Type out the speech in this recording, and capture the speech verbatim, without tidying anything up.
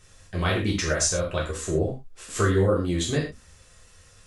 Am I to be dressed up like a fool for your amusement?